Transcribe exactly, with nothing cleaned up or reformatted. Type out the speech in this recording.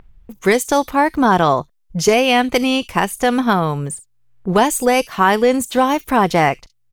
Bristol Park Model, J. Anthony Custom Homes, Westlake Highlands Drive Project,